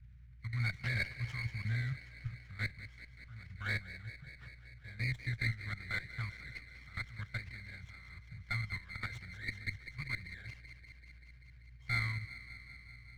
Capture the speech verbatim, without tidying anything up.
The one that's dead was also new, so that was pretty much brand new. And these two things were in the back healthy. So that's what we're thinking is uh, those are nice and easy, a couple of years. So